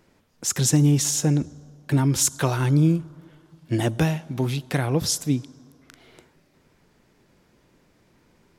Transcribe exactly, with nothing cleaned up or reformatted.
Skrze něj se k nám sklání nebe, Boží království.